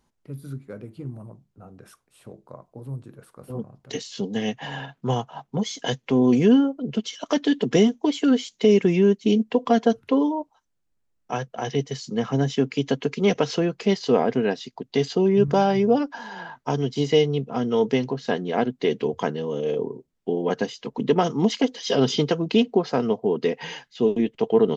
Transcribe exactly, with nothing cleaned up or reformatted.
手続きができるものなんでしょうか。ご存知ですか、そそうでのあたり。すね。まあ、もし、えっと、友どちらかというと、弁護士をしている友人とかだと、あ、あれですね、話を聞いたときに、やっぱそういうケースはあるらしくて、そういう場合は、あの、事前に、あの、弁護士さんにある程度お金を、を渡しとく。で、まあ、もしかしたら、あの、信託銀行さんの方で、そういうところの